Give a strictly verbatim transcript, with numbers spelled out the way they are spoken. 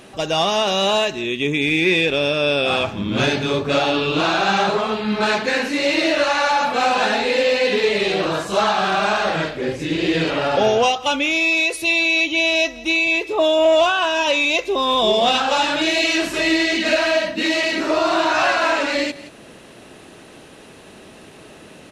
قد عاد جهيرا أحمدك اللهم كثيرا فوائلي وصارت كثيرا وقميصي جديته وآيته وقميصي جديته